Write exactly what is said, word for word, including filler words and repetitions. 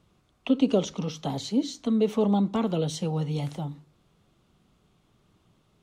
tot i que els crustacis també formen part de la seua dieta.